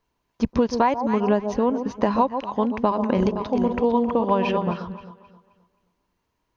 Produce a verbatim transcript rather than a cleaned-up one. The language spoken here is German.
Die Pulsweitenmodulation ist der Hauptgrund, warum Elektromotoren Geräusche machen.